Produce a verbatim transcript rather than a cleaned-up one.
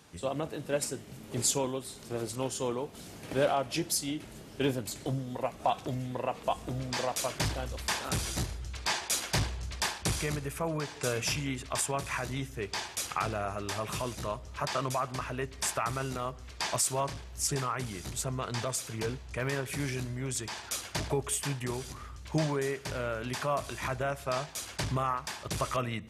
So I'm not interested in solos. There's no solo. There are gypsy rhythms. Um rappa, um rappa, um rappa, this kind of. كان بدي فوت شيء أصوات حديثة على هالخلطة، حتى أنه بعض المحلات استعملنا أصوات صناعية تسمى اندستريال. كمان الفيوجن ميوزك وكوك ستوديو هو لقاء الحداثة مع التقاليد.